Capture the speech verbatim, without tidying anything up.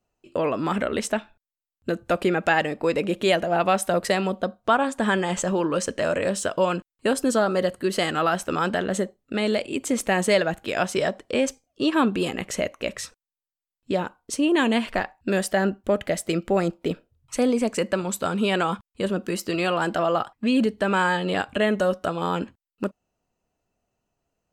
olla mahdollista. No toki mä päädyin kuitenkin kieltävään vastaukseen, mutta parastahan näissä hulluissa teorioissa on, jos ne saa meidät kyseenalaistamaan tällaiset meille itsestään selvätkin asiat edes ihan pieneksi hetkeksi. Ja siinä on ehkä myös tämän podcastin pointti. Sen lisäksi, että musta on hienoa, jos mä pystyn jollain tavalla viihdyttämään ja rentouttamaan, mutta